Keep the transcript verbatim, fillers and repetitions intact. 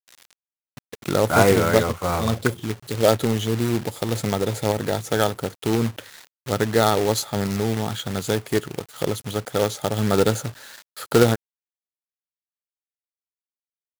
لو فترة ايوه بقى ايوه أنا فاهمك. طفل كنت بقى توم جيري، وبخلص المدرسة وأرجع أتفرج على كرتون، وأرجع وأصحى من النوم عشان أذاكر وأخلص مذاكرة وأصحى أروح المدرسة. فكده